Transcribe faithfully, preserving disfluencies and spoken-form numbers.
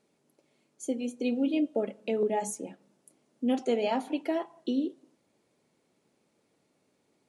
Se distribuyen por Eurasia, norte de África y